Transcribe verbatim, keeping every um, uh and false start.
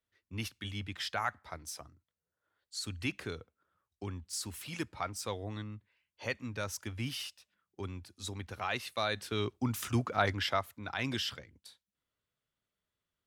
nicht beliebig stark panzern. Zu dicke und zu viele Panzerungen hätten das Gewicht und somit Reichweite und Flugeigenschaften eingeschränkt.